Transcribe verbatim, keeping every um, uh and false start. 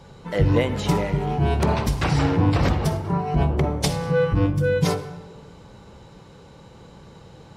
Eventually.